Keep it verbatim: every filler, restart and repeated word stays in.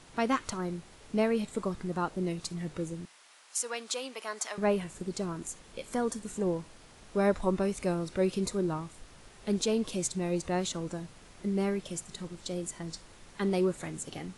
By that time, Mary had forgotten about the note in her bosom, so when Jane began to array her for the dance, it fell to the floor, whereupon both girls broke into a laugh, and Jane kissed Mary's bare shoulder, and Mary kissed the top of Jane's head, and they were friends again.